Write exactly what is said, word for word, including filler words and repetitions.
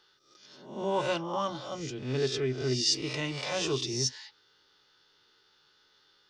More than one hundred military police became casualties